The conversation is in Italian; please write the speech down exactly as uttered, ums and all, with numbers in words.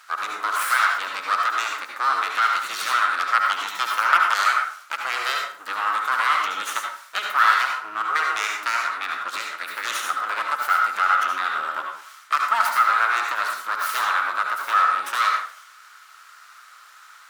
rimborsati adeguatamente come la decisione della Corte di Giustizia europea e quindi devono ricorrere al giudice, il quale normalmente, almeno così riferisce la collega Pozzati, dà ragione a loro. Ma questa è veramente la situazione, avvocato Fiori, cioè